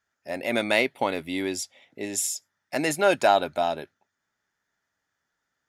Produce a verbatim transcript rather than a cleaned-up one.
an M M A point of view is is, and there's no doubt about it.